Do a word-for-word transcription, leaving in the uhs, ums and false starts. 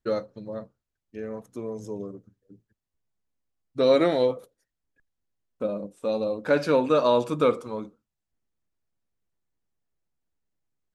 aklıma Game of Thrones olurdu. Doğru mu? Tamam, sağ ol abi. Kaç oldu? Altı dört mü oldu?